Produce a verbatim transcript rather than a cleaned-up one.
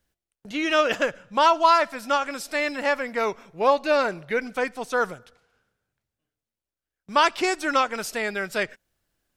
Do you know, my wife is not going to stand in heaven and go, well done, good and faithful servant. My kids are not going to stand there and say,